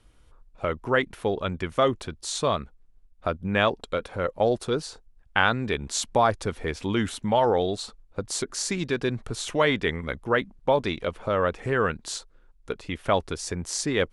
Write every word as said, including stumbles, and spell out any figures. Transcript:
Her grateful and devoted son had knelt at her altars, and, in spite of his loose morals, had succeeded in persuading the great body of her adherents that he felt a sincere